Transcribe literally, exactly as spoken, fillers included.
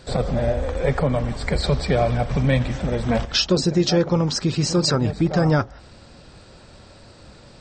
ekonomske, socijalne podmijenke, ktoré sme... Što se tiče ekonomskih i socijalnih pitanja,